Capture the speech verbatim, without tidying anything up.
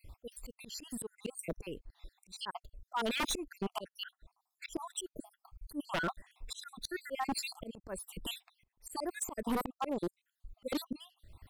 परिस्थितीशी जोडले जाते, ज्यात पाण्याची कमतरता, शौचकोप किंवा शौचालयांची अनुपस्थिती, सर्वसाधारणपणे गरिबी